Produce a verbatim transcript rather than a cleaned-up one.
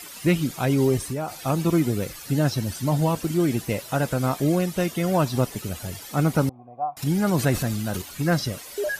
ぜひ iOS や Android でフィナンシェのスマホアプリを入れて新たな応援体験を味わってください。あなたの夢がみんなの財産になるフィナンシェ。